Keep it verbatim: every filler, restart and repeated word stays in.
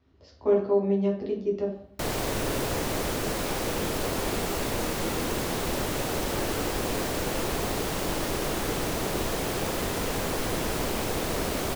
сколько у меня кредитов